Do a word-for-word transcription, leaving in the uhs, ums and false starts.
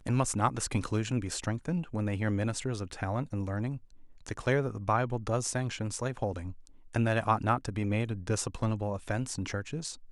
And must not this conclusion be strengthened when they hear ministers of talent and learning declare that the Bible does sanction slaveholding, and that it ought not to be made a disciplinable offense in churches?